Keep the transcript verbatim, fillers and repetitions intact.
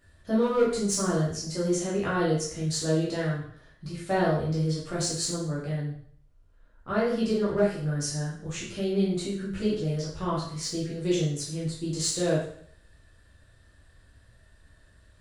Hermann looked in silence until his heavy eyelids came slowly down, and he fell into his oppressive slumber again. Either he did not recognise her, or she came in too completely as a part of his sleeping visions for him to be disturbed.